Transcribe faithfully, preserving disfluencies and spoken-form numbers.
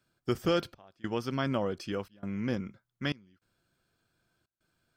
The third party was a minority of young men, mainly.